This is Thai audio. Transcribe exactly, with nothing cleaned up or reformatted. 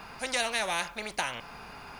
เพื่อนเยอะแล้วไงวะไม่มีตังค์